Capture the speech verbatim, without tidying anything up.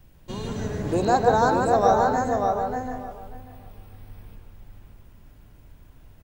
बिना करान सवाल है सवाल है